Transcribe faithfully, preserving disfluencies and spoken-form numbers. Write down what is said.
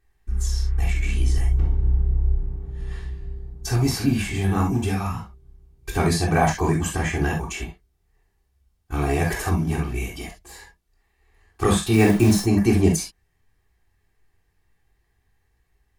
než žízeň. Co myslíš, že nám udělá? Ptali se bráškovi ustrašené oči. Ale jak to měl vědět? Prostě jen instinktivně cítil.